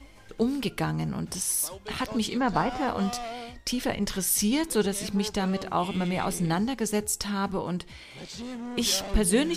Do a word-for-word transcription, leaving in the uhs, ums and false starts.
umgegangen und das hat mich immer weiter und tiefer interessiert, sodass ich mich damit auch immer mehr auseinandergesetzt habe und ich persönlich